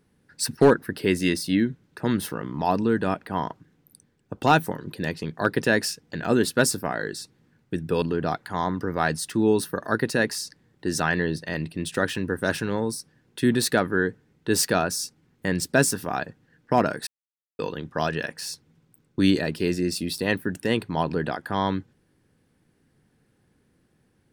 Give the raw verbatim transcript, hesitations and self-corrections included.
Support for K Z S U comes from Modeler dot com, a platform connecting architects and other specifiers with Buildler dot com provides tools for architects, designers, and construction professionals to discover, discuss, and specify products for building projects. We at K Z S U Stanford thank Modeler dot com